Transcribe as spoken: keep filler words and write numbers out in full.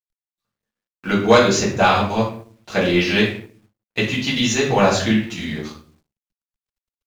Le bois de cet arbre, très léger, est utilisé pour la sculpture.